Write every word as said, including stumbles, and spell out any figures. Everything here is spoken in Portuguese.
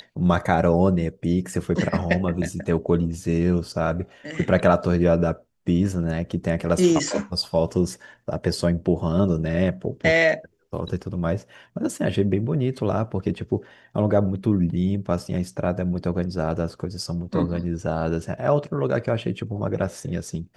o Macarone, Pizza, fui para Roma, visitei o Coliseu, sabe? Fui para aquela Torre da Pisa, né? Que tem aquelas Isso. famosas fotos da pessoa empurrando, né? Por, por É, volta e tudo mais. Mas assim, achei bem bonito lá, porque, tipo, é um lugar muito limpo, assim, a estrada é muito organizada, as coisas são muito uhum. organizadas. É outro lugar que eu achei, tipo, uma gracinha, assim.